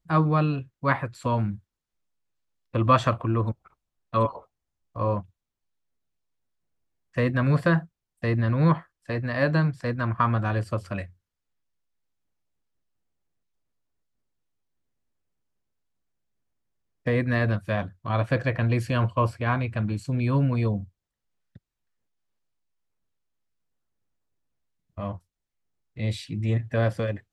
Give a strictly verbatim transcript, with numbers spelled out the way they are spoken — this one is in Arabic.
أول واحد صام في البشر كلهم. اه. اه. سيدنا موسى، سيدنا نوح، سيدنا آدم، سيدنا محمد عليه الصلاة والسلام. سيدنا آدم فعلا، وعلى فكرة كان ليه صيام خاص، يعني كان بيصوم يوم ويوم. اه. ماشي، دي انت بقى سؤالك.